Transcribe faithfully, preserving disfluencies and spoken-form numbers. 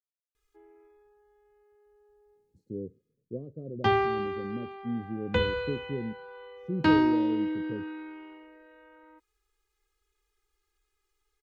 rock auto dot com is a much easier, more efficient, cheaper way to take